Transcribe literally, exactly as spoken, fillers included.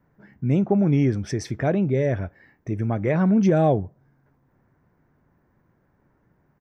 nem comunismo. Vocês ficaram em guerra. Teve uma guerra mundial.